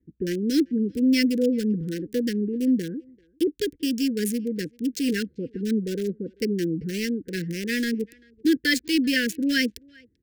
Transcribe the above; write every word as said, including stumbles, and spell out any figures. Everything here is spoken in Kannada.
ಟೈಮ್ಔಟ್ ಮೀಟಿಂಗ್ನಾಗಿರೋ ಒಂದು ಭಾರತದ ಅಂಗಡಿಲಿಂದ ಇಪ್ಪತ್ತು ಕೆಜಿ ವಜಿದಿದ್ದ ಅಕ್ಕಿ ಚೀಲ ಹೊತ್ಕೊಂಡ್ ಬರೋ ಹೊತ್ತಿಗೆ ನಂಗೆ ಭಯಂಕರ ಹೈರಾಣಾಗಿತ್ತು. ಮತ್ತಷ್ಟೇ ಬ್ಯಾಸರೂ ಆಯ್ತು.